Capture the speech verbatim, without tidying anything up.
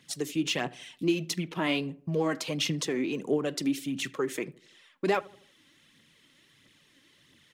to the future need to be paying more attention to in order to be future-proofing. Without